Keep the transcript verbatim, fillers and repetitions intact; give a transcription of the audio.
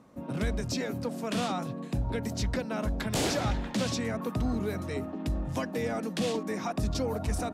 ਰਹਿੰਦੇ ਜੇਲ੍ਹ ਤੋਂ ਫਰਾਰ, ਗੱਡੀ ਚ ਗੰਨਾ ਰੱਖਣ ਚਾਰ, ਨਸ਼ਿਆਂ ਤੋਂ ਦੂਰ ਰਹਿੰਦੇ, ਵੱਡਿਆਂ ਨੂੰ ਬੋਲਦੇ ਹੱਥ ਜੋੜ ਕੇ।